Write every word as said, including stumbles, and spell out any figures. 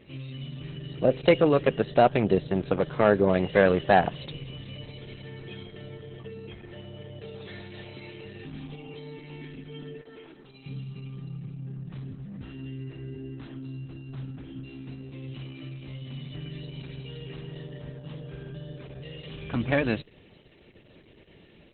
Let's take a look at the stopping distance of a car going fairly fast. Compare this